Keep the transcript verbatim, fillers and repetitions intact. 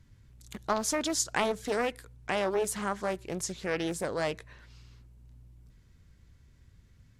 Also, just I feel like I always have like insecurities that like